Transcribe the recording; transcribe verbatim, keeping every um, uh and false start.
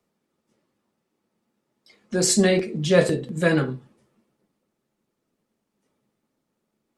The snake jetted venom.